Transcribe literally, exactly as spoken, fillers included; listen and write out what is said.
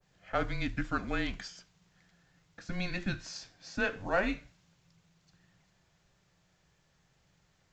having it different lengths. Because, I mean, if it's set right,